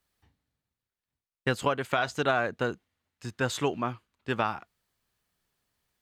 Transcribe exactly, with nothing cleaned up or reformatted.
Jeg tror, det første, der, der, der slog mig, det var,